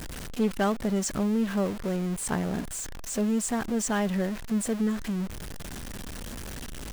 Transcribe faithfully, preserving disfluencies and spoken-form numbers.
He felt that his only hope lay in silence, so he sat beside her and said nothing.